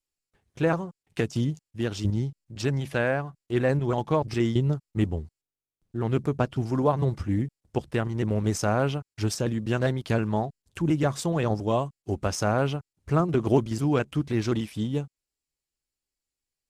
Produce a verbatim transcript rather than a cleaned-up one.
Claire, Cathy, Virginie, Jennifer, Hélène ou encore Jane, mais bon. L'on ne peut pas tout vouloir non plus. Pour terminer mon message, je salue bien amicalement tous les garçons et envoie, au passage, plein de gros bisous à toutes les jolies filles.